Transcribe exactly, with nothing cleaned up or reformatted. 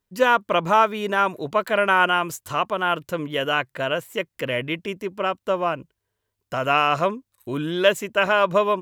ऊर्जाप्रभावीनाम् उपकरणानां स्थापनार्थं यदा करस्य क्रेडिट् इति प्राप्तवान् तदा अहम् उल्लसितः अभवम्।